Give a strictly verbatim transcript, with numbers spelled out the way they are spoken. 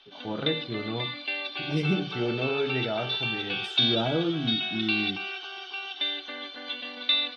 corre que uno, que uno llegaba a comer sudado y, y